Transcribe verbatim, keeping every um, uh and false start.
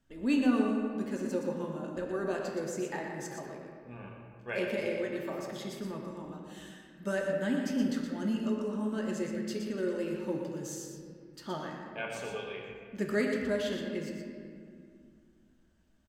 We know, because it's Oklahoma, that we're about to go see Agnes Cully, mm, right. a k a. Whitney Foss, because she's from Oklahoma. But nineteen twenty Oklahoma is a particularly hopeless time. Absolutely. The Great Depression is